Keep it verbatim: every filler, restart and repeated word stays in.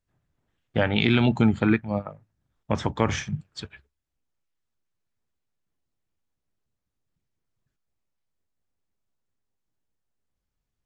يعني ايه اللي ممكن يخليك ما ما تفكرش تسافر؟